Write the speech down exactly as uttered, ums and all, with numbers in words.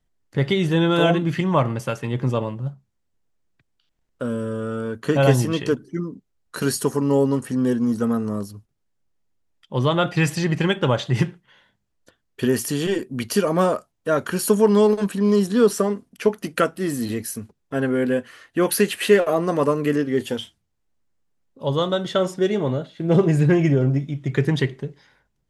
Peki izlememe önerdiğin bir Son film var mı mesela senin yakın zamanda? e, ke- Herhangi bir şey. kesinlikle tüm Christopher Nolan'ın filmlerini izlemen lazım. O zaman ben Prestige'i bitirmekle başlayayım. Prestiji bitir ama ya Christopher Nolan filmini izliyorsan çok dikkatli izleyeceksin. Hani böyle yoksa hiçbir şey anlamadan gelir geçer. O zaman ben bir şans vereyim ona. Şimdi onu izlemeye gidiyorum. Dik- dikkatimi çekti.